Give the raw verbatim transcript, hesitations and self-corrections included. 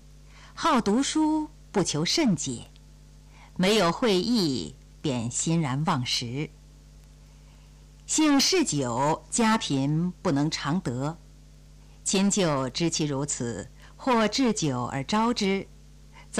好读书，不求甚解，没有会意，便欣然忘食。性嗜酒，家贫不能常得。亲旧知其如此，或置酒而招之，